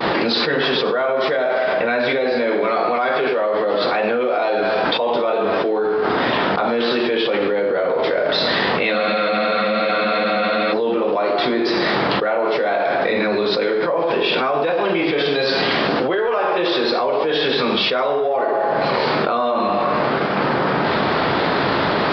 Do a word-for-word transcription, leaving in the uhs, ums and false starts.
This is pretty much just a rattle trap, and as you guys know, when I, when I fish rattle traps, I know I've talked about it before, I mostly fish like red rattle traps, and uh, a little bit of light to it, rattle trap, and it looks like a crawfish. And I'll definitely be fishing this. Where would I fish this? I would fish this in shallow water. Um,